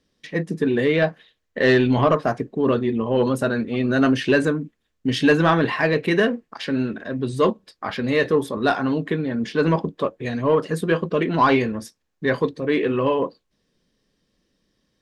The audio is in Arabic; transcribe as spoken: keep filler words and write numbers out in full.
حته اللي هي المهاره بتاعت الكوره دي، اللي هو مثلا ايه، ان انا مش لازم مش لازم اعمل حاجه كده عشان بالظبط عشان هي توصل. لا انا ممكن يعني مش لازم اخد ط... يعني هو بتحسه بياخد طريق معين مثلا، بياخد طريق اللي هو